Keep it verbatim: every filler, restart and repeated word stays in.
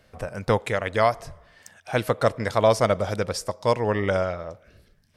انت اوكي رجعت، هل فكرت اني خلاص انا بهدى بستقر ولا